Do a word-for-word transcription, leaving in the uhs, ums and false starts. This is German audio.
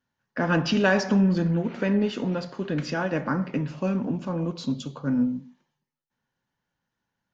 Garantieleistungen sind notwendig, um das Potential der Bank in vollem Umfang nutzen zu können.